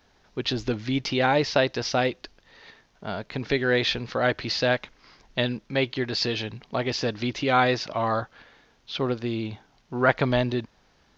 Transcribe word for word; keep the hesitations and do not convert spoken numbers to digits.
which is the V T I site-to-site uh, configuration for IPsec, and make your decision. Like I said, V T Is are sort of the recommended